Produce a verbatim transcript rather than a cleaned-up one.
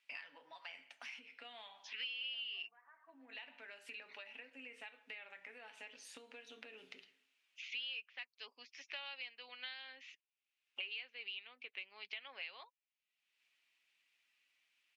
en algún momento. Es como, sí, no vas a acumular, pero si lo puedes reutilizar, de verdad que te va a ser súper, súper útil. Sí, exacto. Justo estaba viendo unas botellas de vino que tengo, ya no bebo,